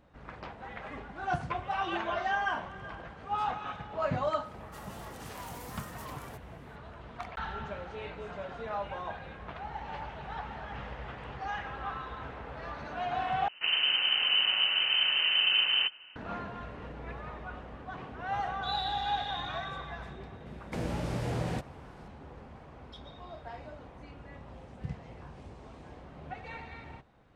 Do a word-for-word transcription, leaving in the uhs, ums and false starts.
那什么暴雨来呀？哇有啊！蹲抢先，蹲抢先，好不好？